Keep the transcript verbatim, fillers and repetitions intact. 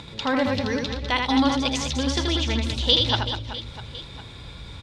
part of a group that almost exclusively drinks K-Cup.